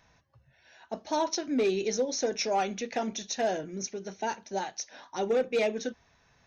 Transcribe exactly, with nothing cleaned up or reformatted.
A part of me is also trying to come to terms with the fact that I won't be able to